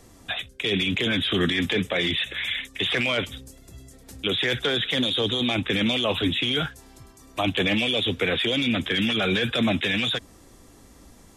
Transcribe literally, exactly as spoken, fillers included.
que el Inca en el suroriente del país esté muerto. Lo cierto es que nosotros mantenemos la ofensiva, mantenemos las operaciones, mantenemos la alerta, mantenemos